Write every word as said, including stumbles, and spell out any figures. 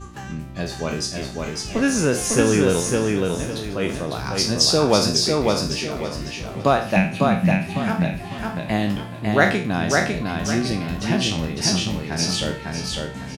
as what is as what is. Well, this is a silly is a little silly little play for laughs, and it so wasn't so wasn't the show wasn't the show. But that but that happened, happened, and, and recognize recognize using it intentionally intentionally kind of start kind of start.